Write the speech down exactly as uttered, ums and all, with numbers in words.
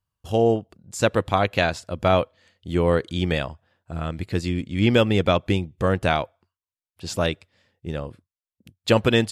whole separate podcast about your email um, because you, you emailed me about being burnt out, just like, you know, jumping into